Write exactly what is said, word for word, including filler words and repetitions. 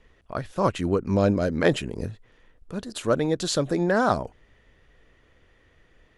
I thought you wouldn't mind my mentioning it, but it's running into something now.